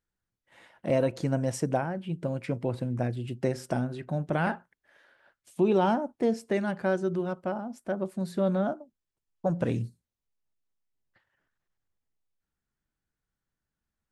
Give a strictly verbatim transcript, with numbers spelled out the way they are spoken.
Era aqui na minha cidade, então eu tinha oportunidade de testar antes de comprar. Fui lá, testei na casa do rapaz, estava funcionando, comprei.